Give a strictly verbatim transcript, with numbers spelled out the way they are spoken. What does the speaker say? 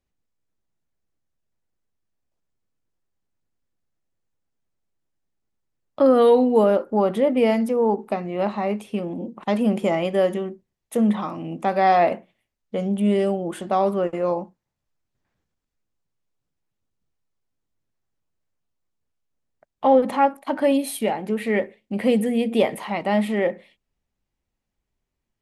呃，我我这边就感觉还挺还挺便宜的，就正常大概人均五十刀左右。哦，它它可以选，就是你可以自己点菜，但是